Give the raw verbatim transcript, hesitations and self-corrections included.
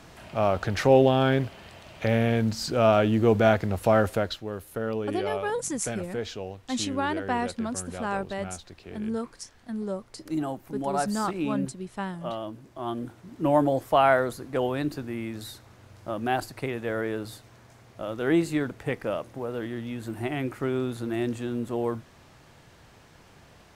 uh, control line, and uh, you go back into fire effects were fairly uh, no beneficial. And she ran about amongst the flower beds and looked and looked. You know, from what I've not seen, one to be found. Um, on normal fires that go into these uh, masticated areas, uh, they're easier to pick up, whether you're using hand crews and engines or